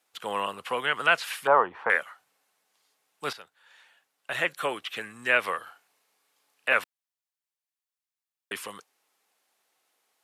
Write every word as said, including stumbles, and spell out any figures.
going on in the program, and that's very fair. Listen, a head coach can never, ever from